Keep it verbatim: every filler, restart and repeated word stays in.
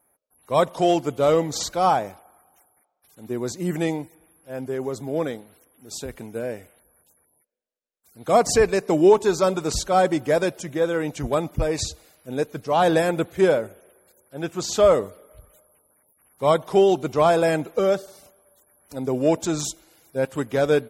God called the dome sky, and there was evening and there was morning the second day. And God said, let the waters under the sky be gathered together into one place, and let the dry land appear. And it was so. God called the dry land earth, and the waters that were gathered